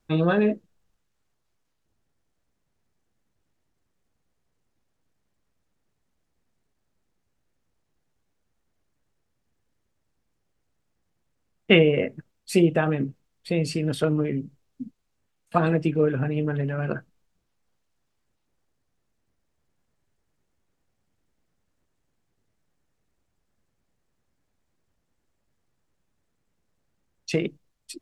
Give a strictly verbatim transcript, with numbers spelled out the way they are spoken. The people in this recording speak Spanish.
animales. Eh, sí, también. Sí, sí, no soy muy fanático de los animales, la verdad. Sí.